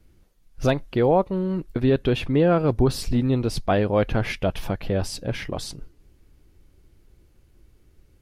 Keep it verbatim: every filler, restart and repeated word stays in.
Sankt Georgen wird durch mehrere Buslinien des Bayreuther Stadtverkehrs erschlossen.